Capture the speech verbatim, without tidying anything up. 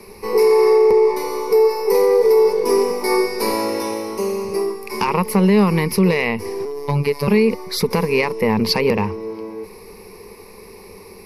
Arratsaldeon entzule, ongi etorri Zutargi artean saiora.